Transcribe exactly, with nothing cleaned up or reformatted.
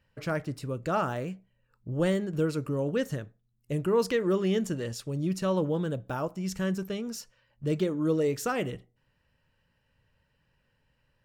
attracted to a guy when there's a girl with him. And girls get really into this. When you tell a woman about these kinds of things, they get really excited.